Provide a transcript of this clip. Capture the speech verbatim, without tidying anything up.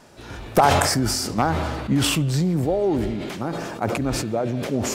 táxis, né? Isso desenvolve, né, aqui na cidade um consumo